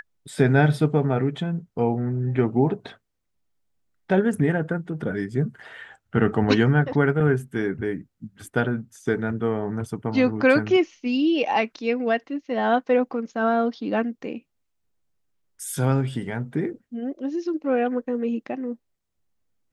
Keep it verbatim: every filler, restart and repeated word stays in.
cenar sopa Maruchan o un yogurt. Tal vez ni era tanto tradición, pero como yo me acuerdo este, de estar cenando una sopa Yo creo Maruchan. que sí, aquí en Guate se daba, pero con sábado gigante. Sábado gigante. Mm, Ese es un programa acá mexicano.